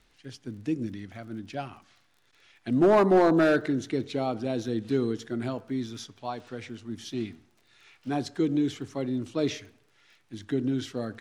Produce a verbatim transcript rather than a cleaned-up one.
just the dignity of having a job. And more and more Americans get jobs. As they do, it's going to help ease the supply pressures we've seen. And that's good news for fighting inflation. It's good news for our